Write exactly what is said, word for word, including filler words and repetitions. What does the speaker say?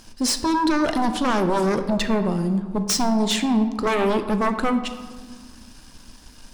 The spindle and the flywheel and turbine would seem the shrewd glory of our coach.